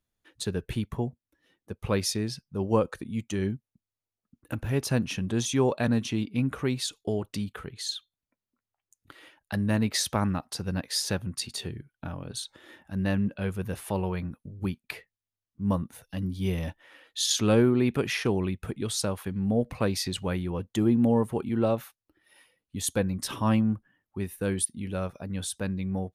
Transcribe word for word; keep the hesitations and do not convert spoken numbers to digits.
to the people, the places, the work that you do, and pay attention. Does your energy increase or decrease? And then expand that to the next seventy-two hours. And then over the following week, month, and year, slowly but surely put yourself in more places where you are doing more of what you love. You're spending time with those that you love, and you're spending more